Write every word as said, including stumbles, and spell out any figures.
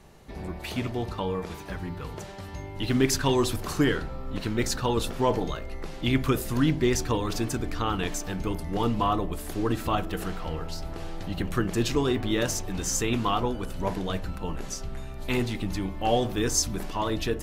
Repeatable color with every build. You can mix colors with clear. You can mix colors with rubber-like. You can put three base colors into the Connex and build one model with forty-five different colors. You can print digital A B S in the same model with rubber-like components. And you can do all this with PolyJet